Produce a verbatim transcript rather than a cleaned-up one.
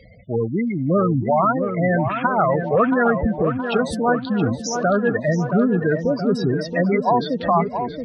where we learn why and how ordinary people just like you started and grew their businesses, and we also talk